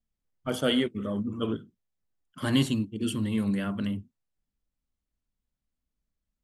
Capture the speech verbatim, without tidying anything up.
अच्छा ये बताओ मतलब हनी सिंह के तो सुने ही होंगे आपने।